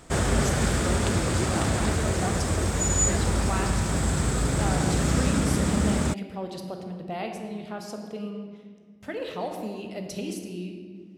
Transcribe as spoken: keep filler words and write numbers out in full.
Probably just put them into bags, and then you'd have something pretty healthy and tasty